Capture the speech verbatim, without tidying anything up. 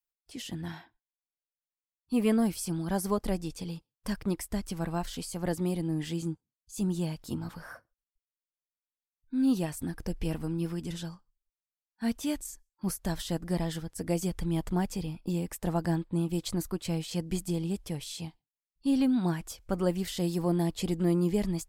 Тишина. И виной всему развод родителей, так не кстати ворвавшийся в размеренную жизнь семьи Акимовых. Неясно, кто первым не выдержал. Отец, уставший отгораживаться газетами от матери и экстравагантные, вечно скучающие от безделья тёщи. Или мать, подловившая его на очередной неверность